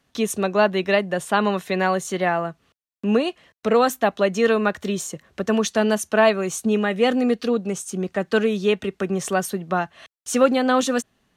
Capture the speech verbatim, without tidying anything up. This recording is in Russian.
Ки смогла доиграть до самого финала сериала. Мы просто аплодируем актрисе, потому что она справилась с неимоверными трудностями, которые ей преподнесла судьба. Сегодня она уже